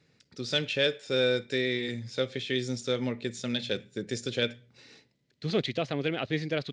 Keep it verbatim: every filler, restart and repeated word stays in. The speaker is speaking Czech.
Tu jsem čet, ty Selfish Reasons to Have More Kids jsem nečet. Ty, ty jsi to čet? Tu som čítal, samozrejme, a myslím teraz tú